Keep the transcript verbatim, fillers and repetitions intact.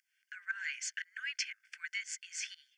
Arise, anoint him, for this is he.